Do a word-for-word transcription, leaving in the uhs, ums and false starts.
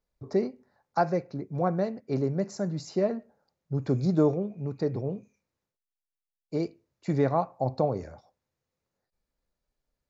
avec moi-même et les médecins du ciel, nous te guiderons, nous t'aiderons et tu verras en temps et heure.